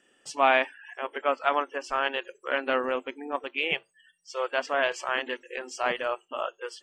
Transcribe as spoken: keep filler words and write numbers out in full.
That's why, you know, because I wanted to assign it in the real beginning of the game, so that's why I assigned it inside of uh, this